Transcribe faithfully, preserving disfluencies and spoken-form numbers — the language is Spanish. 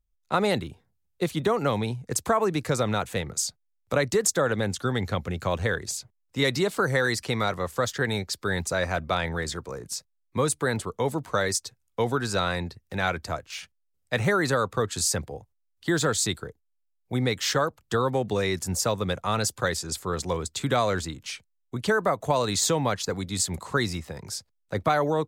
I'm Andy. If you don't know me, it's probably because I'm not famous. But I did start a men's grooming company called Harry's. The idea for Harry's came out of a frustrating experience I had buying razor blades. Most brands were overpriced, overdesigned, and out of touch. At Harry's, our approach is simple. Here's our secret. We make sharp, durable blades and sell them at honest prices for as low as two dollars each. We care about quality so much that we do some crazy things, like buy a Whirl-